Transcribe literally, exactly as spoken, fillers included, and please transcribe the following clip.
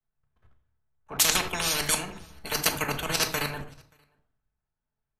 Cortesa color de llum i la temperatura depèn.